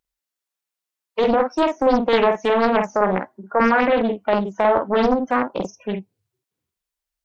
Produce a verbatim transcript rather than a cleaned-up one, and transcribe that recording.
Elogia su integración en la zona y cómo han revitalizado Wellington Street.